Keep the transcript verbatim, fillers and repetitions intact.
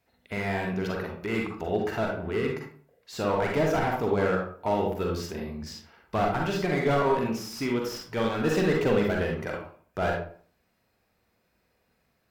and there's like a big bowl cut wig. So I guess I have to wear all of those things. But I'm just going to go and see what's going on. They say they'd kill me if I didn't go, but